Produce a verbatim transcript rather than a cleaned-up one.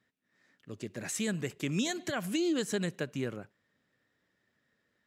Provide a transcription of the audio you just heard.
Lo que trasciende es que mientras vives en esta tierra,